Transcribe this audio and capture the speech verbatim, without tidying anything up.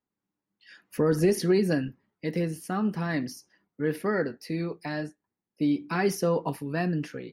For this reason, it is sometimes referred to as the Isle of Vementry.